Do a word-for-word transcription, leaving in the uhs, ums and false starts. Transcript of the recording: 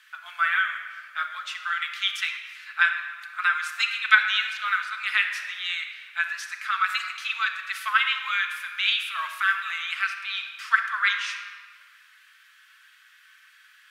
on my own, uh, watching Ronan Keating. Um, and I was thinking about the years gone, I was looking ahead to the year uh, that's to come. I think the key word, the defining word for me, for our family, has been preparation.